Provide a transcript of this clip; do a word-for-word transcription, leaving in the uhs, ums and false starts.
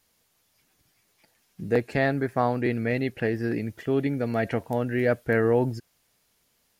They can be found in many places including the mitochondria, peroxisome,